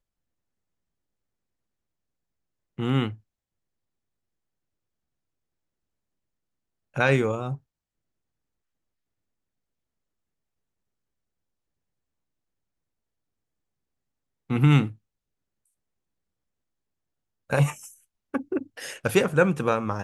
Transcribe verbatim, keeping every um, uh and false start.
امم. ايوه. امم. في افلام بتبقى مع